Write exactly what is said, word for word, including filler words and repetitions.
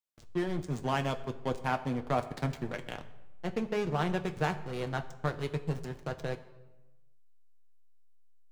experiences line up with what's happening across the country right now? I think they lined up exactly, and that's partly because there's such a